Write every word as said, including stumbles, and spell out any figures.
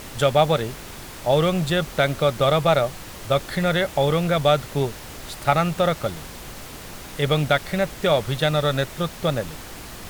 ଜବାବରେ ଔରଙ୍ଗଜେବ୍ ତାଙ୍କ ଦରବାର ଦକ୍ଷିଣରେ ଔରଙ୍ଗାବାଦକୁ ସ୍ଥାନାନ୍ତର କଲେ ଏବଂ ଦାକ୍ଷିଣାତ୍ୟ ଅଭିଯାନର ନେତୃତ୍ୱ ନେଲେ ।